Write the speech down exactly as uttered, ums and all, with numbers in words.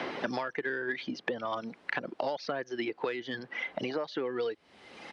a marketer. He's been on kind of all sides of the equation, and he's also a really